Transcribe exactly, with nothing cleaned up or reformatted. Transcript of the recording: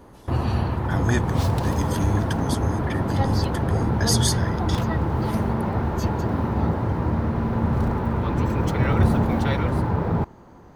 However, the effect was widely believed to be a suicide.